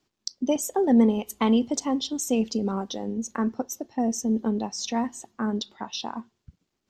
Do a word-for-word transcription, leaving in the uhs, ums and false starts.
This eliminates any potential safety margins and puts the person under stress and pressure.